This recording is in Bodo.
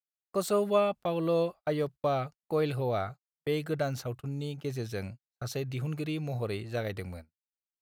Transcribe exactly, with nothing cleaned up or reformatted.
कोचौवा पाउलो अयप्पा कोएल्होआ बे गोदान सावथुननि गेजेरजों सासे दिहुनगिरि महरै जागायदोंमोन।